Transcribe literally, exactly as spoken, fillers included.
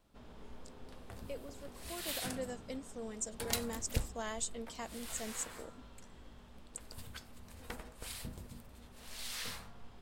It was recorded under the influence of Grandmaster Flash and Captain Sensible.